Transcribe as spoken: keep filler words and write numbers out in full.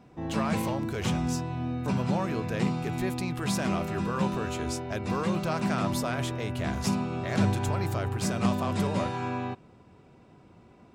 Try foam cushions. For Memorial Day, get fifteen percent off your Burrow purchase at burrow.com slash ACAST and up to twenty-five percent off outdoor.